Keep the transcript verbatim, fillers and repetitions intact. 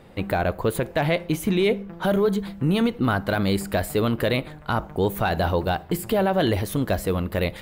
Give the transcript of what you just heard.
हानिकारक हो सकता है, इसलिए हर रोज नियमित मात्रा में इसका सेवन करें, आपको फायदा होगा। इसके अलावा लहसुन का सेवन करें।